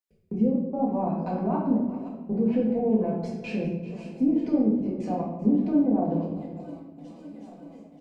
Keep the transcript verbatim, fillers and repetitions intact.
Дело права, а главное, в душе полное опустошение. Ничто не потрясало, ничто не радовало.